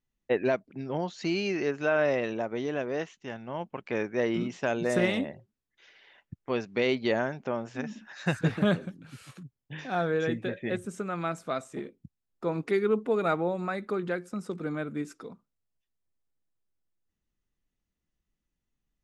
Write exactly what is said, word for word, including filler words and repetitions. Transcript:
Eh, la, no, sí, es la de La Bella y la Bestia, ¿no? Porque de ahí Mm, ¿Sí? sale, pues, Bella, entonces. Sí. A ver, ahí Sí, sí, te... sí. esta es una más fácil. ¿Con qué grupo grabó Michael Jackson su primer disco?